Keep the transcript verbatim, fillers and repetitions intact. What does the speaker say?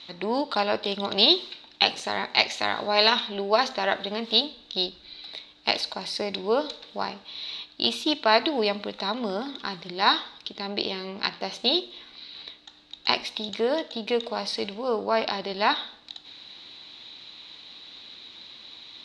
Padu, kalau tengok ni, X darab X darab Y lah. Luas darab dengan tinggi. X kuasa dua Y. Isi padu yang pertama adalah, kita ambil yang atas ni, X tiga, tiga kuasa dua Y adalah